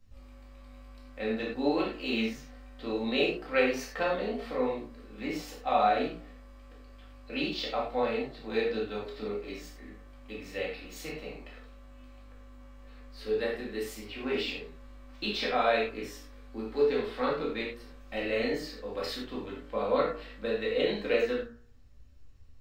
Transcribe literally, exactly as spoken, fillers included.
And the goal is to make rays coming from this eye reach a point where the doctor is exactly sitting. So that is the situation. Each eye is, we put in front of it a lens of a suitable power, but the end result